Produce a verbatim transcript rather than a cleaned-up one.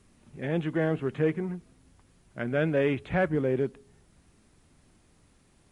angiograms were taken, and then they tabulated